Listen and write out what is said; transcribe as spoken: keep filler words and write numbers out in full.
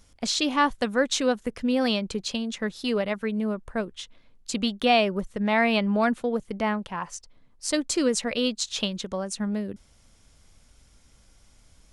as she hath the virtue of the chameleon to change her hue at every new approach, to be gay with the merry and mournful with the downcast, so too is her age changeable as her mood.